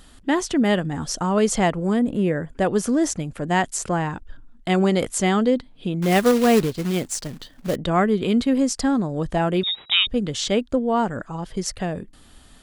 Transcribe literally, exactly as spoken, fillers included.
Master Meadow Mouse always had one ear that was listening for that slap, and when it sounded, he never waited an instant, but darted into his tunnel without even stopping to shake the water off his coat.